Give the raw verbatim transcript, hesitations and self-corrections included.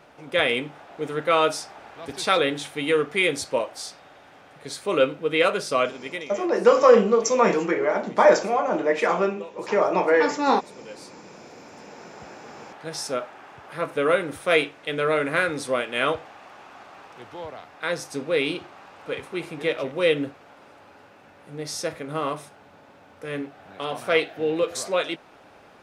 game with regards to the challenge for European spots. Because Fulham were the other side at the beginning. I thought they don't thought not so now you don't big, right? You buy a small one and the electric oven, okay, well, not very small. Leicester have their own fate in their own hands right now. As do we. But if we can get a win in this second half, then our fate will look slightly